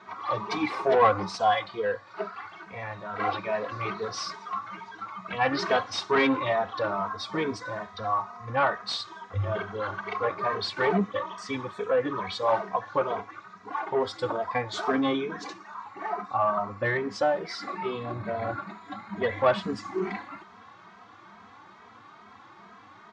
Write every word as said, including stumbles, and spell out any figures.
a D four on the side here, and uh, there's a guy that made this. And I just got the spring at uh, the springs at uh, Menards. They had the right kind of spring that seemed to fit right in there. So I'll, I'll put a post of that kind of spring I used, uh, the bearing size, and uh, if you have questions,